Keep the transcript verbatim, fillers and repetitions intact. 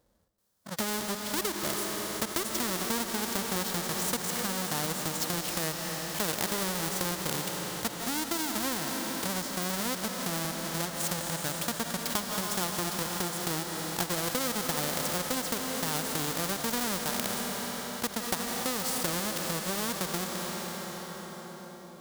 They repeated this, but this time they included definitions of six common biases to make sure, hey, everyone on the same page. But even then, there was no account whatsoever. People could talk themselves into a posting availability bias or face rate fallacy or representative bias. But the fact there was so much overlap, I think